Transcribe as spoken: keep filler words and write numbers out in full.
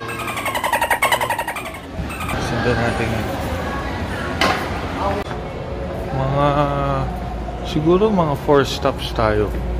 Sundan natin yun. Mga siguro mga four stops tayo.